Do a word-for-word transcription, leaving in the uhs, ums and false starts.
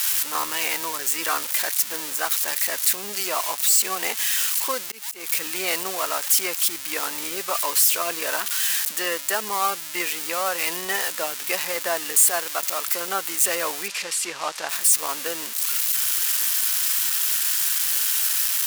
نامه نو وزیران کتبن زفته کتوند یا آپسیونه که دیتی کلیه نو ولاتیه کی بیانیه به استرالیا را ده دما بریارن دادگه ده لسر بطال کرنا ویزه یا وی کسی هاته حسواندن.